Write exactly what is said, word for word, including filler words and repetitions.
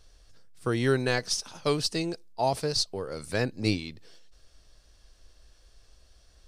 for your next hosting, office, or event need.